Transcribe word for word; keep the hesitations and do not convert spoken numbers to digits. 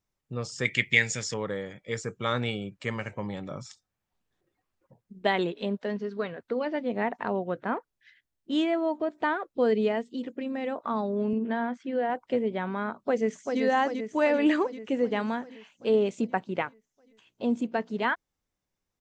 No sé qué piensas sobre ese plan y qué me recomiendas. Dale, entonces, bueno, tú vas a llegar a Bogotá y de Bogotá podrías ir primero a una ciudad que se llama, pues es ciudad y pueblo que se llama eh, Zipaquirá. En Zipaquirá